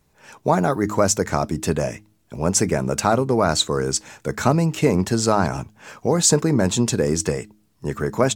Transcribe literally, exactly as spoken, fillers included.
Why not request a copy today? And once again, the title to ask for is The Coming King to Zion, or simply mention today's date. Your great question.